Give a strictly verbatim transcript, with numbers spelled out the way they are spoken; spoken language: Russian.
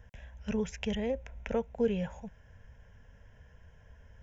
русский рэп про куреху.